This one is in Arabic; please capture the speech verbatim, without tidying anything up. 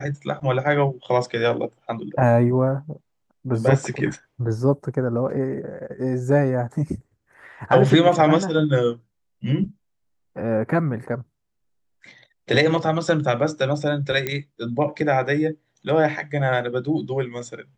حته لحمه ولا حاجه وخلاص كده، يلا الحمد لله. ايوه بالظبط بس كده. كده. بالظبط كده، اللي هو ايه، إيه ازاي يعني؟ او عارف في اللي مطعم شبهنا. مثلا. مم؟ آه كمل كمل. تلاقي مطعم مثلا بتاع باستا، مثلا تلاقي ايه اطباق كده عاديه، اللي هو يا حاج انا انا بدوق دول مثلا.